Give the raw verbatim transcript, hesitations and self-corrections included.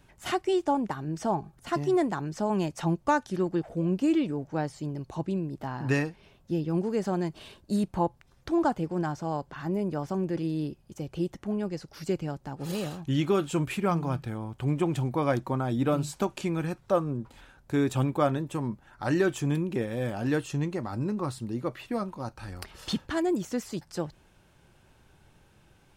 사귀던 남성, 사귀는 네. 남성의 전과 기록을 공개를 요구할 수 있는 법입니다. 네. 예, 영국에서는 이 법 통과되고 나서 많은 여성들이 이제 데이트 폭력에서 구제되었다고 해요. 이거 좀 필요한 것 같아요. 동종 전과가 있거나 이런 네. 스토킹을 했던 그 전과는 좀 알려주는 게 알려주는 게 맞는 것 같습니다. 이거 필요한 것 같아요. 비판은 있을 수 있죠.